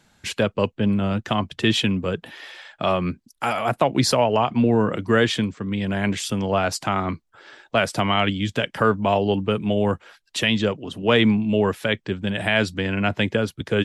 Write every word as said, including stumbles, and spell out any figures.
step up in uh, competition. But um, I, I thought we saw a lot more aggression from Ian Anderson the last time. Last time out, he used that curveball a little bit more. The changeup was way more effective than it has been, and I think that's because